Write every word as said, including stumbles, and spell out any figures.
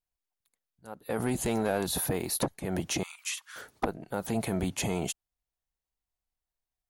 Not everything that is faced can be changed, but nothing can be changed.